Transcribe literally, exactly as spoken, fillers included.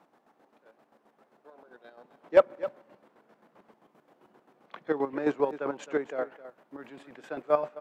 Yep, yep. Here we may as well demonstrate our emergency descent valve.